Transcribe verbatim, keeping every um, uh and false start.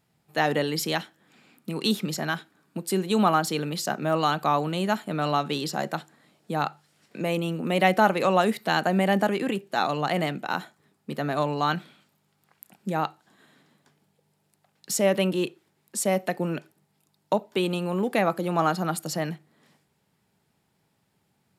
täydellisiä niin kuin ihmisenä, mutta silti Jumalan silmissä me ollaan kauniita ja me ollaan viisaita ja me ei, niin, meidän ei tarvi olla yhtään tai meidän ei tarvi yrittää olla enempää, mitä me ollaan. Ja se jotenkin, se, että kun oppii niin kuin lukee vaikka Jumalan sanasta sen